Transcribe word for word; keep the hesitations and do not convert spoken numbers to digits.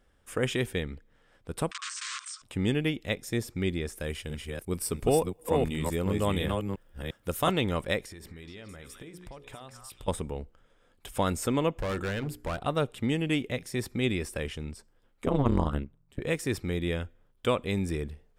Fresh F M, the top community access media station with support from New Zealand On Air. The funding of Access Media makes these podcasts possible. To find similar programs by other community access media stations, go online to access media dot n z.